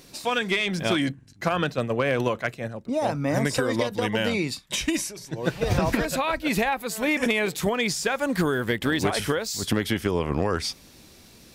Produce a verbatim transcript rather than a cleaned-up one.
It's fun and games yeah. until you comment on the way I look. I can't help it. Yeah, well, man. I think so you're a lovely man. D's. Jesus Lord. Chris Hockey's half asleep, and he has twenty-seven career victories. Which, Hi, Chris. Which makes me feel even worse.